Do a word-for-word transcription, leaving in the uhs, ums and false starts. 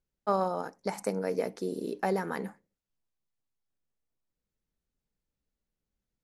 Oh, las tengo ya aquí a la mano.